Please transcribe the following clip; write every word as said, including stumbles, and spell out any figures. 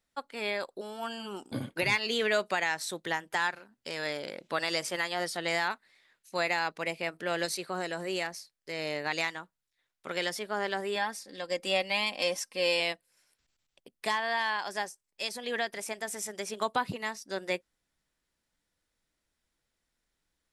Creo que un gran libro para suplantar, eh, ponerle Cien años de soledad, fuera, por ejemplo, Los hijos de los días de Galeano. Porque Los hijos de los días lo que tiene es que cada, o sea, es un libro de trescientas sesenta y cinco páginas donde